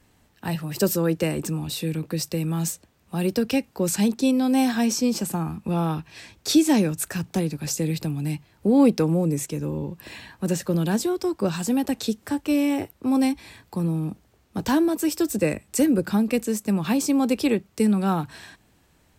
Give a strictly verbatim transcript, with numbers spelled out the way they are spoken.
iPhone 一つ置いていつも収録しています。割と結構最近のね配信者さんは機材を使ったりとかしてる人もね多いと思うんですけど、私このラジオトークを始めたきっかけもねこの、まあ、端末一つで全部完結しても配信もできるっていうのが